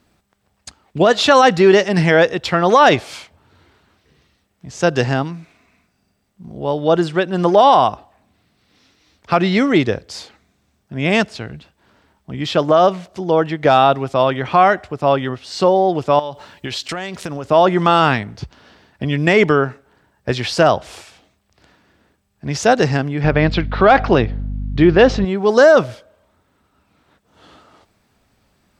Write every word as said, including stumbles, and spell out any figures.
What shall I do to inherit eternal life? He said to him, Well, what is written in the law? How do you read it? And he answered, Well, you shall love the Lord your God with all your heart, with all your soul, with all your strength, and with all your mind, and your neighbor as yourself. And he said to him, You have answered correctly. Do this and you will live.